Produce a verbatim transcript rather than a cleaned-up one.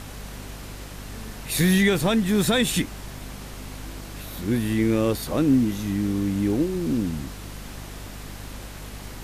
羊がさんじゅうさんひき、羊がさんじゅうよん。